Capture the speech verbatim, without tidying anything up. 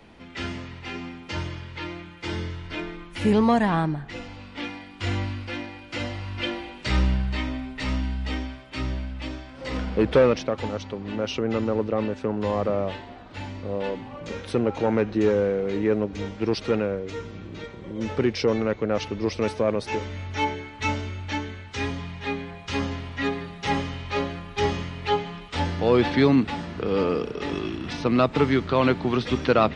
Filmorama. I to je znači tako nešto, mešavina melodrame, film noara, crne komedije, jednog društvene priče o nekoj našoj društvenoj stvarnosti. Ovaj film e, sam napravio kao neku vrstu terapije.